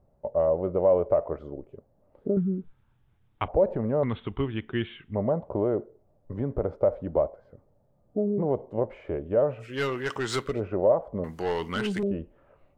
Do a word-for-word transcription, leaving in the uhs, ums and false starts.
видавали також звуки. Угу. А потім в нього наступив якийсь момент, коли він перестав їбатися. Угу. Ну от взагалі, я ж я якось запереживав, ну, бо, знаєш, угу. такий,